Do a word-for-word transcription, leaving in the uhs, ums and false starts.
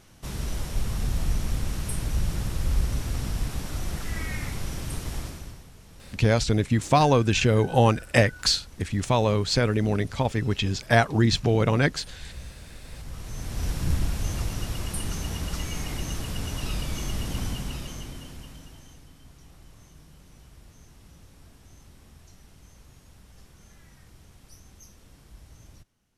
And if you follow the show on X, if you follow Saturday Morning Coffee, which is at Reese Boyd on X,